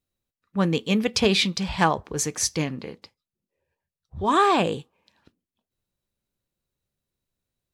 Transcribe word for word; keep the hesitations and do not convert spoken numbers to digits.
when the invitation to help was extended. Why?